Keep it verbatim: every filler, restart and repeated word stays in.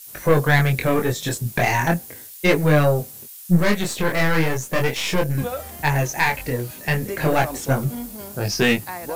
programming code is just bad, it will register areas that it shouldn't as active and collect them. Mm-hmm. I see.